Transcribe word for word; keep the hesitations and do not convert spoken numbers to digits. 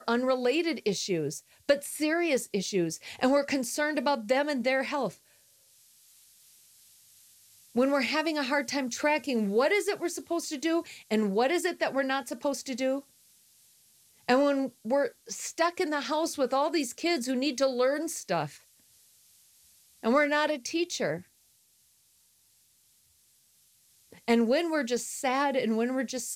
unrelated issues, but serious issues, and we're concerned about them and their health. When we're having a hard time tracking what is it we're supposed to do and what is it that we're not supposed to do, and when we're stuck in the house with all these kids who need to learn stuff, and we're not a teacher, and when we're just sad and when we're just